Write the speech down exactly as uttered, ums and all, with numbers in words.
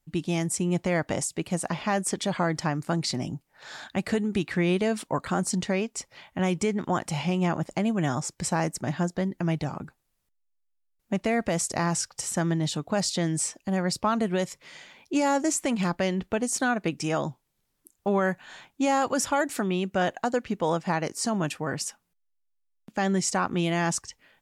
began seeing a therapist because I had such a hard time functioning. I couldn't be creative or concentrate, and I didn't want to hang out with anyone else besides my husband and my dog. My therapist asked some initial questions, and I responded with, "Yeah, this thing happened, but it's not a big deal." Or, "Yeah, it was hard for me, but other people have had it so much worse." He finally stopped me and asked,